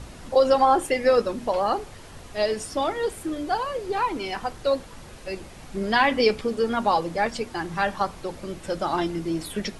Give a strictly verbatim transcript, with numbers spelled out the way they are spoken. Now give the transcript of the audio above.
O zaman seviyordum falan. Ee, sonrasında yani hot dog e, nerede yapıldığına bağlı. Gerçekten her hot dog'un tadı aynı değil. Sucuk